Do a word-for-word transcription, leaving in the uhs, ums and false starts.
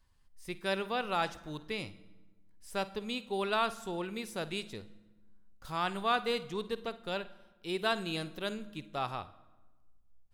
सिकरवर राजपूतें सतमीं कोला सोलहमीं सदी च खानवा दे जुद्ध तक्कर एह्‌दा नियंत्रण कीता हा।